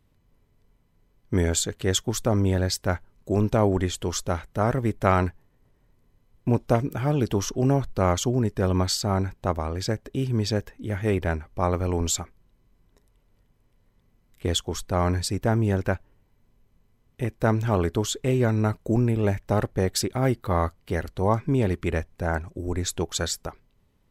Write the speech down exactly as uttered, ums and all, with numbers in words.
Myös keskustan mielestä kuntauudistusta tarvitaan, mutta hallitus unohtaa suunnitelmassaan tavalliset ihmiset ja heidän palvelunsa. Keskusta on sitä mieltä, että hallitus ei anna kunnille tarpeeksi aikaa kertoa mielipidettään uudistuksesta.